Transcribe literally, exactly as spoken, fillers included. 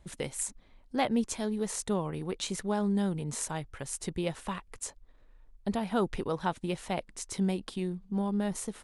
of this, let me tell you a story which is well known in Cyprus to be a fact, and I hope it will have the effect to make you more merciful.